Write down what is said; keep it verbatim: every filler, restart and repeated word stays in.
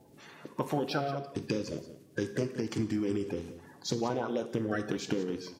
But for a child, it doesn't. They think they can do anything. So why not let them write their stories?